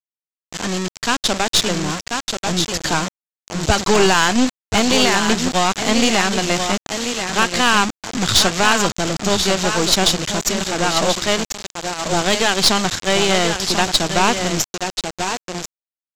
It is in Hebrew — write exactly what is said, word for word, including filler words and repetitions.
אני נתקע שבת שלמה, אני נתקע בגולן, אין לי לאן לברוח, אין לי לאן ללכת, רק המחשבה הזאת על אותו גבר או אישה שנכנסים לחדר האוכל, ברגע הראשון אחרי תפילת שבת,